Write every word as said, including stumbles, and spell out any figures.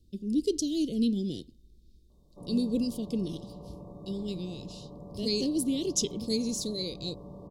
Like, we could die at any moment. And we wouldn't fucking know. Oh my gosh. That, Cra- that was the attitude. Crazy story. Uh,